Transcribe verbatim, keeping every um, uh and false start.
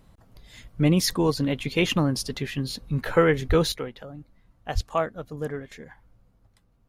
Many schools and educational institutions encourage ghost storytelling as part of the literature.